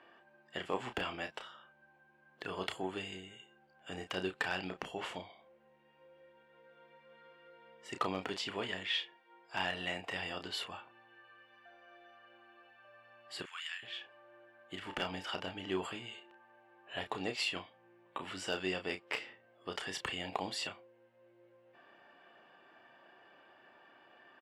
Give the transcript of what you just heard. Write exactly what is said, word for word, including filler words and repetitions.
Elle va vous permettre de retrouver un état de calme profond. C'est comme un petit voyage à l'intérieur de soi. Ce voyage, il vous permettra d'améliorer la connexion que vous avez avec votre esprit inconscient.